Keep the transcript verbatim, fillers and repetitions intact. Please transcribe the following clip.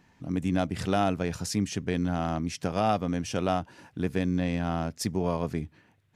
המדינה בכלל והיחסים שבין המשטרה והממשלה לבין הציבור הערבי.